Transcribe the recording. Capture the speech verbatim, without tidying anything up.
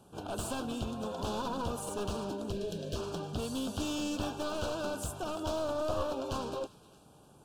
از زمین و آسمون، نمیگیره دستمو